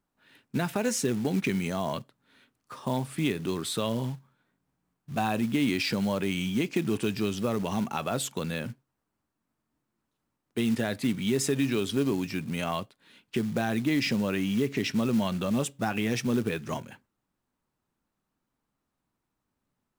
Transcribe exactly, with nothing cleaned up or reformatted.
نفر سوم که میاد کافیه درسا برگه شماره یک دوتا جزوه رو با هم عوض کنه. به این ترتیب یه سری جزوه به وجود میاد که برگه شماره یکش مال مانداناست، بقیهش مال پدرامه.